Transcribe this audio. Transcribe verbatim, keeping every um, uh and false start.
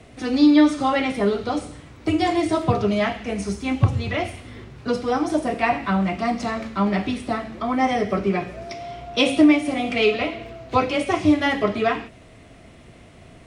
nuestros niños, jóvenes y adultos tengan esa oportunidad que en sus tiempos libres los podamos acercar a una cancha, a una pista, a un área deportiva. Este mes será increíble porque esta agenda deportiva